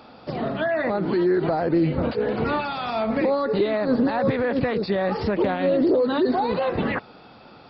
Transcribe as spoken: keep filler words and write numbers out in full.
One for you, baby. Oh, yeah, happy birthday, Jess. Okay.